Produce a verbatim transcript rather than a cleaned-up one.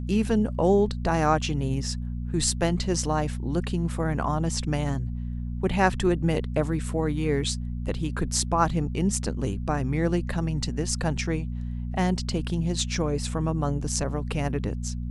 Even old Diogenes, who spent his life looking for an honest man, would have to admit every four years that he could spot him instantly by merely coming to this country and taking his choice from among the several candidates.